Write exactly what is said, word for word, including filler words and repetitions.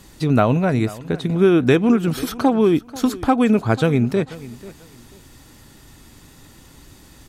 지금 나오는 거 아니겠습니까? 지금 그 내분을 좀 수습하고 수습하고 있는 과정인데